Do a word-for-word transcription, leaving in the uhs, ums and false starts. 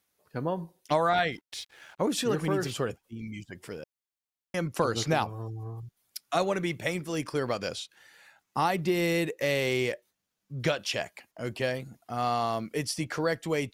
Come on. All right. I always feel You're like we first. need some sort of theme music for this. I am first. Now, I want to be painfully clear about this. I did a gut check, okay? Um, it's the correct way